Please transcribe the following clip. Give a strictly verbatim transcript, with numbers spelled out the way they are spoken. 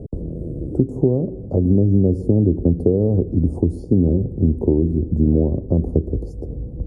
Toutefois, à l'imagination des conteurs, il faut sinon une cause, du moins un prétexte.